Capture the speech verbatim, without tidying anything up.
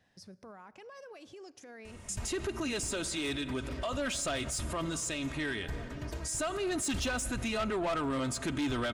with Barack, and by the way, he looked very typically associated with other sites from the same period. Some even suggest that the underwater ruins could be the